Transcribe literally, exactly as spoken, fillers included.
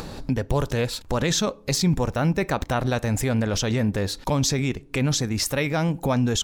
deportes. Por eso es importante captar la atención de los oyentes, conseguir que no se distraigan cuando escuchan